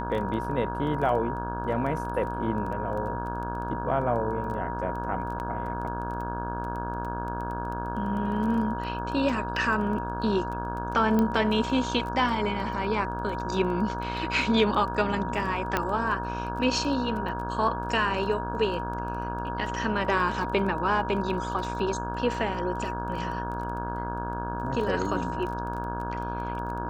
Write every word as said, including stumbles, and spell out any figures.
เป็น business ที่เรายังไม่ step in แต่เราคิดว่าเรายังอยากจะทำเข้าไปอะครับอืมที่อยากทำอีกตอนตอนนี้ที่คิดได้เลยนะคะ อยากเปิดยิม ยิมออกกำลังกาย แต่ว่าไม่ใช่ยิมแบบเพาะกายยกเวทธรรมดาค่ะ เป็นแบบว่าเป็นยิมคอร์สฟิตพี่แฟร์รู้จักไหมคะ ไม่กีเคฬายได้คอร์สยินฟิต